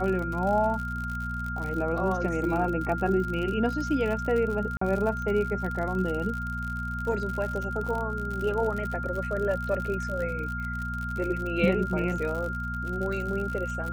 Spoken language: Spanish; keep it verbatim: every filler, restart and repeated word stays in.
o no. Ay, la verdad oh, es que a mi sí. hermana le encanta Luis Miguel. Y no sé si llegaste a ver, la, a ver la serie que sacaron de él. Por supuesto, o sea, fue con Diego Boneta, creo que fue el actor que hizo de, de Luis Miguel. Luis Miguel. Me pareció muy, muy interesante.